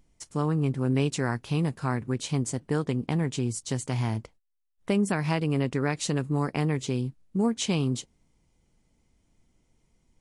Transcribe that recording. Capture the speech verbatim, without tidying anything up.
flowing into a major arcana card which hints at building energies just ahead. Things are heading in a direction of more energy, more change.